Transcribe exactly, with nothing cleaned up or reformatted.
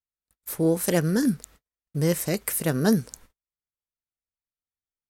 Få fremmen, befekk fremmen.